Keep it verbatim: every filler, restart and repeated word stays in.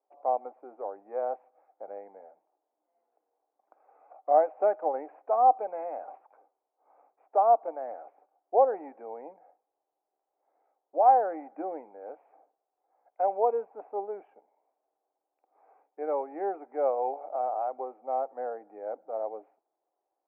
promises are yes and amen. All right, secondly, stop and ask. Stop and ask. What are you doing? Why are you doing this? And what is the solution? You know, years ago, uh, I was not married yet, but I was